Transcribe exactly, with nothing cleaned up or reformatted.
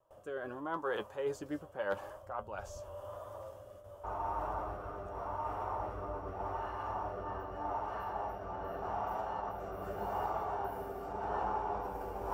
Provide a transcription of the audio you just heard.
there, and remember, it pays to be prepared. God bless.